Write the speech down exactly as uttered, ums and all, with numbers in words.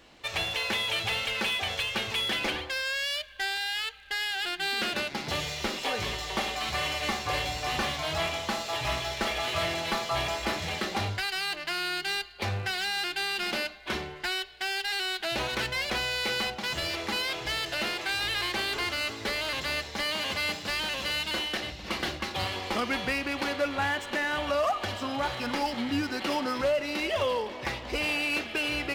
Hurry, baby, with the lights down low. Some rock and roll music on the radio. Hey, baby,